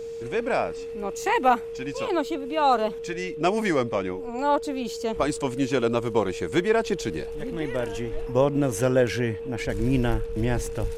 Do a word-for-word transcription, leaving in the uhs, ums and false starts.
Wybrać? No trzeba. Czyli co? Nie no, się wybiorę. Czyli namówiłem panią. No oczywiście. Państwo w niedzielę na wybory się wybieracie czy nie? Jak najbardziej, bo od nas zależy nasza gmina, miasto.